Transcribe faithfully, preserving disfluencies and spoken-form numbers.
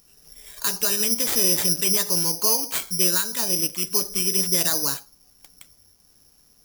Actualmente se desempeña como coach de banca del equipo Tigres de Aragua.